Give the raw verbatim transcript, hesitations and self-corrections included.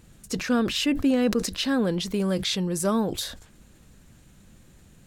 Mister Trump should be able to challenge the election result.